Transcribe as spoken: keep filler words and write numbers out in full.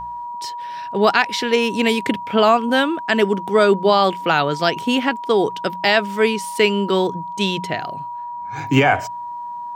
well, actually, you know, you could plant them and it would grow wildflowers. Like, he had thought of every single detail. Yes.